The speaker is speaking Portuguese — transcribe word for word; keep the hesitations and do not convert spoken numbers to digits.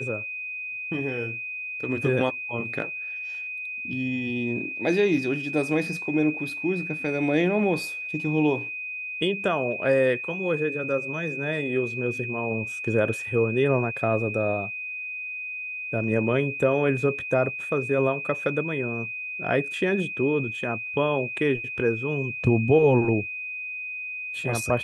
É, também tô com É. uma fome, cara. E... Mas e aí, hoje Dia das Mães, vocês comeram cuscuz no café da manhã e no almoço? O que que rolou? Então, é, como hoje é Dia das Mães, né, e os meus irmãos quiseram se reunir lá na casa da, da minha mãe, então eles optaram por fazer lá um café da manhã. Aí tinha de tudo, tinha pão, queijo, presunto, bolo, tinha Nossa,